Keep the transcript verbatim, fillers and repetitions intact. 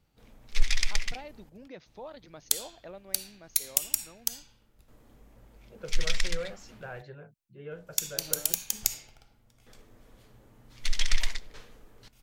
A praia do Gunga é fora de Maceió? Ela não é em Maceió, não? Não, né? Então, porque Maceió é a cidade, né? E aí a cidade uhum. parece que...